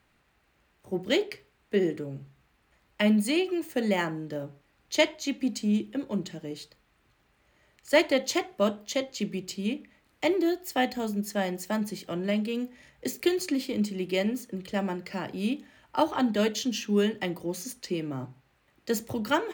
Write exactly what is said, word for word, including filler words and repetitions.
Rubrik Bildung. Ein Segen für Lernende. ChatGPT im Unterricht. Seit der Chatbot ChatGPT Ende zweitausendzweiundzwanzig online ging, ist künstliche Intelligenz in Klammern K I auch an deutschen Schulen ein großes Thema. Das Programm